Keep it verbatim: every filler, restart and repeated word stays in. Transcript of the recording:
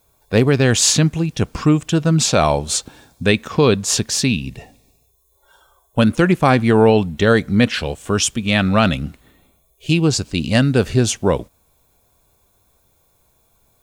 They were there simply to prove to themselves they could succeed. When thirty-five-year-old Derek Mitchell first began running, he was at the end of his rope.